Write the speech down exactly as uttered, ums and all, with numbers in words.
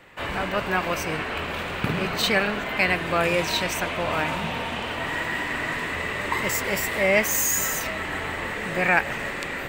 Abot na ko si Mitchell kaya nagbayad siya sa kuan S S S Gra.